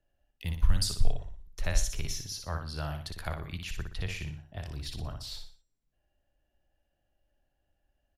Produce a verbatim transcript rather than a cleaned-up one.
In principle, test cases are designed to cover each partition at least once.